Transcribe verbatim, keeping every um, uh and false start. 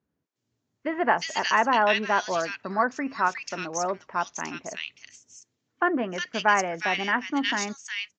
Visit us at i biology dot org for more free talks from the world's top scientists. Funding is provided by the National Science